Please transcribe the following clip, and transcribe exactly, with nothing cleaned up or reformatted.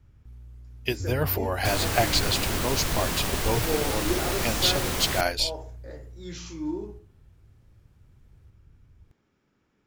It therefore has access to most parts of both the northern and southern skies. Issue